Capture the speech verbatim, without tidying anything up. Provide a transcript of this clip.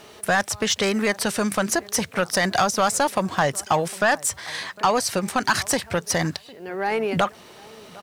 Wärts bestehen wir zu fünfundsiebzig Prozent aus Wasser, vom Hals aufwärts aus fünfundachtzig Prozent.